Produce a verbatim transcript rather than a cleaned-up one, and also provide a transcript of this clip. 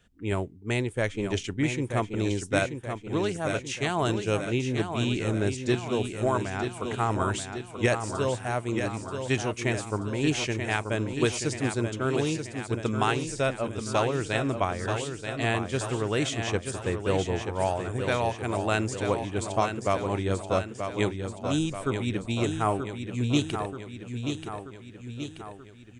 you know, manufacturing you know, distribution manufacturing companies distribution that companies really have that a challenge really of needing to be in this digital format digital for commerce, format, yet commerce, still having yet the still digital transformation happen with systems internally, with, with the mindset of the sellers and the buyers, and just the relationships that they build overall. And I think that all kind of lends to what you just talked about, Modi, of the you know, need for B two B and how unique it is.